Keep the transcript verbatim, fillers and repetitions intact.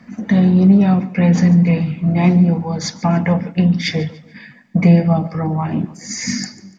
The area of present-day Nanya was part of ancient Dewa province.